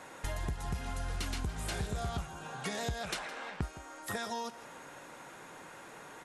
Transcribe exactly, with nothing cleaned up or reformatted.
C'est la guerre, frérot.